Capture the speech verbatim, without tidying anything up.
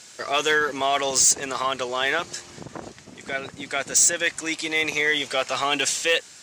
There are other models in the Honda lineup. You've got, you've got the Civic leaking in here. You've got the Honda Fit